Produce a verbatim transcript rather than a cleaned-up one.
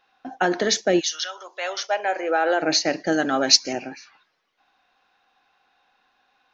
Altres països europeus van arribar a la recerca de noves terres.